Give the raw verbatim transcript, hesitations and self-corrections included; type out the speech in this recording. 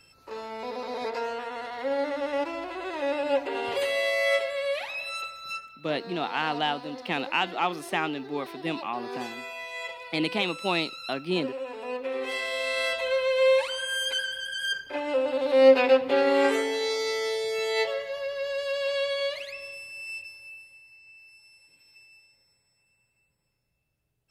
But, you know, I allowed them to kind of, I, I was a sounding board for them all the time. And there came a point, again,